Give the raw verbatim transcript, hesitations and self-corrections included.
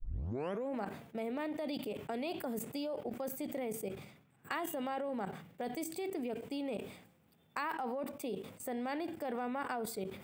સમારોહમાં મહેમાન તરીકે અનેક હસ્તીઓ ઉપસ્થિત રહેશે. આ સમારોહમાં પ્રતિષ્ઠિત વ્યક્તિને આ એવોર્ડથી સન્માનિત કરવામાં આવશે.